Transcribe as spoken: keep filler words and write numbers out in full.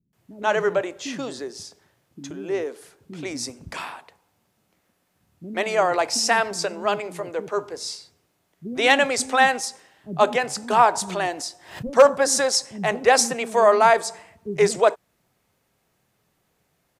Not everybody chooses to live pleasing God. Many are like Samson, running from their purpose. The enemy's plans against God's plans. Purposes and destiny for our lives is what